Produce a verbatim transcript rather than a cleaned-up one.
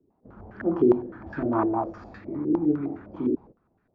Okay, so now let's keep